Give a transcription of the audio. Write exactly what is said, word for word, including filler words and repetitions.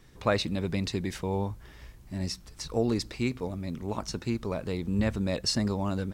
A place you'd never been to before, and it's, it's all these people. I mean, lots of people out there. You've never met a single one of them.